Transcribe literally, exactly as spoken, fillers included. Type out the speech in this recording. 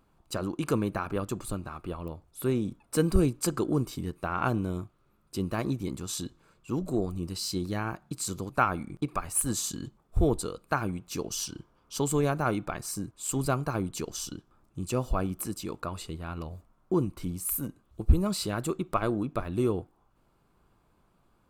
假如一个没达标就不算达标咯。所以针对这个问题的答案呢，简单一点就是，如果你的血压一直都大于一百四十或者大于九十，收缩压大于一百四十，舒张大于九十，你就要怀疑自己有高血压咯。问题四，我平常血压就一百五、一百六，